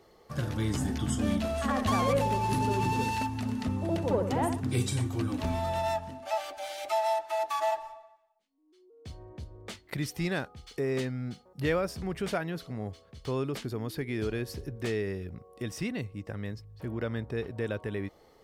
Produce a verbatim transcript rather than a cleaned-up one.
A través de tus oídos. A través de tus oídos. Un podcast hecho en Colombia. Cristina, eh, llevas muchos años, como todos los que somos seguidores del cine y también seguramente de la televisión,